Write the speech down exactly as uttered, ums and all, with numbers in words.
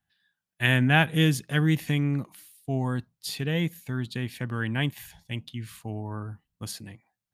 And that is everything for today, Thursday, February ninth. Thank you for listening.